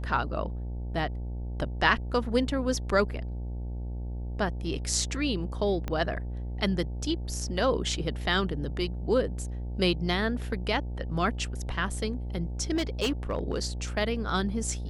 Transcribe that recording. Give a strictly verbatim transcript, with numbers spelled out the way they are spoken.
Chicago that the back of winter was broken. But the extreme cold weather and the deep snow she had found in the big woods made Nan forget that March was passing and timid April was treading on his heels.